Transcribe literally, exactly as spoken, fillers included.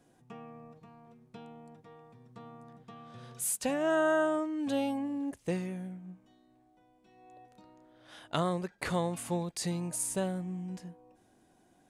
Standing there on the comforting sand,